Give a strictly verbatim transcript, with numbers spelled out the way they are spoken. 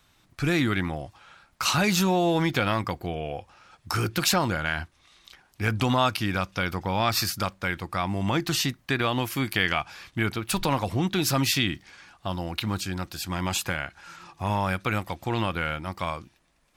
プレイよりも会場を見てなんかこうグッときちゃうんだよね。レッドマーキーだったりとかオアシスだったりとか、もう毎年行ってるあの風景が見るとちょっとなんか本当に寂しいあの気持ちになってしまいまして、ああやっぱりなんかコロナでなんか